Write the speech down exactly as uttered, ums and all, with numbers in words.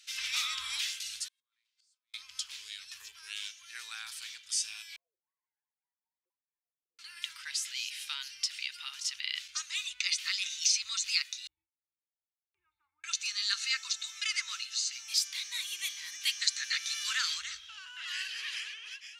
Totally inappropriate. You're laughing at the sad. Ludicrously fun to be a part of it. América está lejísimos de aquí. Los tienen la fea costumbre de morirse. Están ahí delante. ¿Están aquí por ahora?